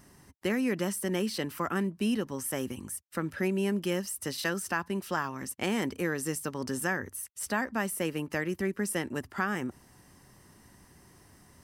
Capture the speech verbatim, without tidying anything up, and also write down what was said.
They're your destination for unbeatable savings, from premium gifts to show-stopping flowers and irresistible desserts. Start by saving thirty-three percent with Prime